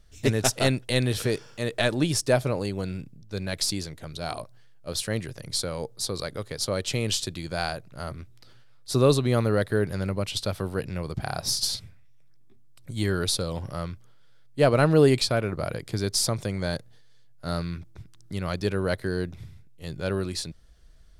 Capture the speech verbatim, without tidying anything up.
And it's and, and if it and at least definitely when the next season comes out of Stranger Things. So so it's like, okay, so I changed to do that. Um, so those will be on the record, and then a bunch of stuff I've written over the past year or so. Um, yeah, but I'm really excited about it because it's something that, um, you know, I did a record in, that I released in